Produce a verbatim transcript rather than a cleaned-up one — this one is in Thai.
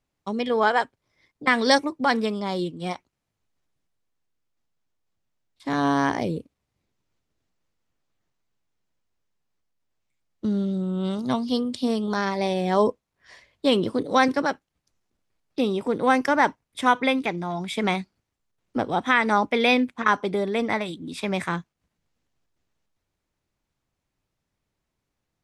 อ๋อไม่รู้ว่าแบบนางเลือกลูกบอลยังไงอย่างเงี้ยใช่อืมน้องเฮงเฮงมาแล้วอย่างนี้คุณอ้วนก็แบบอย่างนี้คุณอ้วนก็แบบชอบเล่นกับน้องใช่ไหมแบบว่าพาน้องไปเล่นพาไปเดินเล่นอะไรอย่างนี้ใช่ไหมคะ